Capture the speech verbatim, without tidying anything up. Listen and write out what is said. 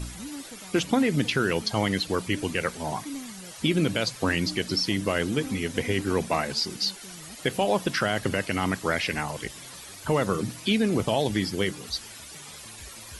There's plenty of material telling us where people get it wrong. Even the best brains get deceived by a litany of behavioral biases. They fall off the track of economic rationality. However, even with all of these labels,